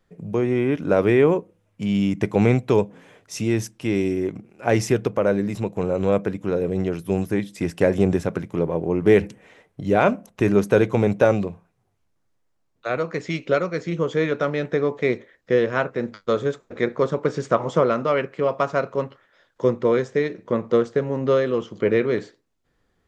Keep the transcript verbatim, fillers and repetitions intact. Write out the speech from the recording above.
Voy a ir, la veo y te comento si es que hay cierto paralelismo con la nueva película de Avengers Doomsday, si es que alguien de esa película va a volver. Ya, te lo estaré comentando. Claro que sí, claro que sí, José, yo también tengo que, que dejarte. Entonces, cualquier cosa, pues estamos hablando a ver qué va a pasar con, con todo este, con todo este mundo de los superhéroes.